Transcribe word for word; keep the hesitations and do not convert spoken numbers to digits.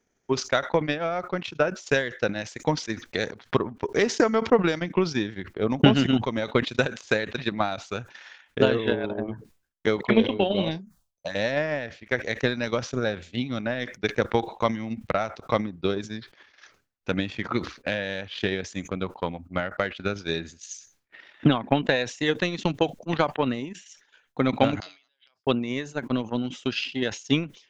Buscar comer a quantidade certa, né, você consegue porque é pro esse é o meu problema inclusive, eu não consigo comer a quantidade certa de massa. Exagera, Eu né. eu Porque é muito eu bom, gosto né. é, fica aquele negócio levinho, né, que daqui a pouco come um prato, come dois e também fico, eh, cheio, assim, quando eu como, maior parte das vezes. Não, acontece. Eu tenho isso um pouco com japonês, quando eu como Aham. comida japonesa, quando eu vou num sushi, assim,